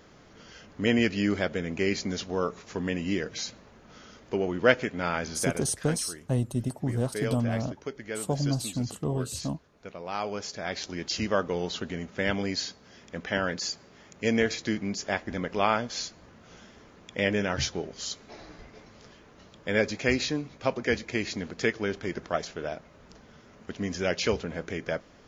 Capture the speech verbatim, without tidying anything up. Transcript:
Many of you have been engaged in this work for many years. But what we recognize is that as a country, we have failed to actually put together the systems and supports that allow us to actually achieve our goals for getting families and parents in their students' academic lives and in our schools. And education, public education in particular, has paid the price for that, which means that our children have paid that